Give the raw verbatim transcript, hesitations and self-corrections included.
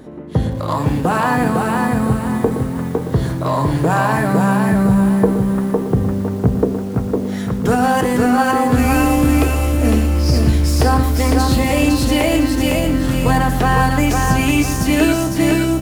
On my way, on my way, but in my weakness, something's changed in me when I finally cease to